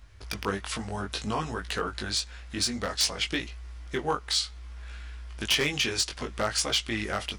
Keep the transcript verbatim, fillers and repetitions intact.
the break from word to non-word characters using backslash b. It works. The change is to put backslash b after